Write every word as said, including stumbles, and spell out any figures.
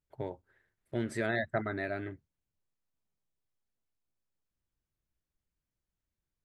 co- funciona de esta manera, ¿no?